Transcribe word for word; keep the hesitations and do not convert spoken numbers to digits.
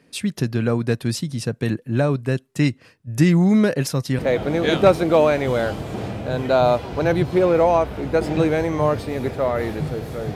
suite de Laudato Si qui s'appelle Laudate Deum. Elle sortira. Okay, but it doesn't go anywhere. And uh, whenever you peel it off, it doesn't leave any marks in your guitar either. So it's very